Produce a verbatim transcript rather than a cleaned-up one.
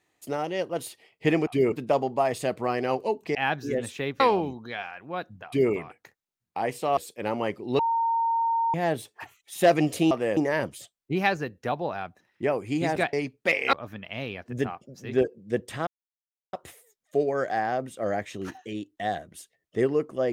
It's not it. Let's hit him with dude. The double bicep rhino. Okay. Abs yes. in the shape. Oh, God. What the dude, fuck? I saw this, and I'm like, look, he has seventeen abs. He has a double ab. Yo, he He's has got a bam of an A at the, the top. See? The, the top four abs are actually eight abs. They look like